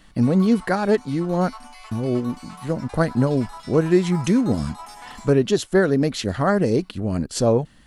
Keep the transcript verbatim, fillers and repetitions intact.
And when you've got it, you want, oh, you don't quite know what it is you do want, but it just fairly makes your heart ache. You want it so.